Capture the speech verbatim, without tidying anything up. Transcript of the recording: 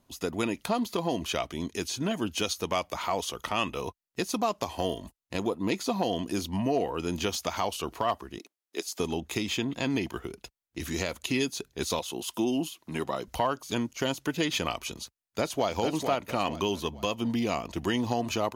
that when it comes to home shopping, it's never just about the house or condo. It's about the home. And what makes a home is more than just the house or property. It's the location and neighborhood. If you have kids, it's also schools, nearby parks, and transportation options. That's why Homes dot com goes above and beyond to bring home shoppers